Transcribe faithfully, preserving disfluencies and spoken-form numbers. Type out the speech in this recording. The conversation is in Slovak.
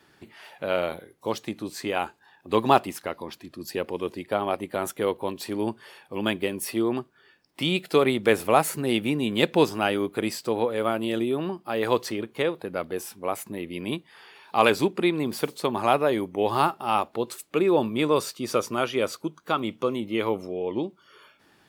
Konštitúcia, dogmatická konštitúcia, podotýkam, Vatikánskeho koncilu Lumen Gentium. Tí, ktorí bez vlastnej viny nepoznajú Kristovo evanjelium a jeho cirkev, teda bez vlastnej viny, ale s úprimným srdcom hľadajú Boha a pod vplyvom milosti sa snažia skutkami plniť jeho vôľu,